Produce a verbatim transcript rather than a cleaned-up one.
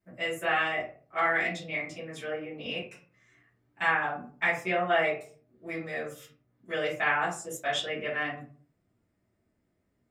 is that our engineering team is really unique. Um, I feel like we move really fast, especially given